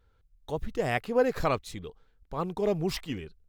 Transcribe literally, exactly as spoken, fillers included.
কফিটা একেবারে খারাপ ছিল, পান করা মুশকিলের।